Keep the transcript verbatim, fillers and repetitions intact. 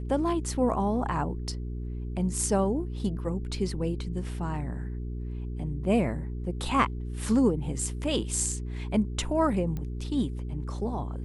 The lights were all out, and so he groped his way to the fire, and there the cat flew in his face and tore him with teeth and claws.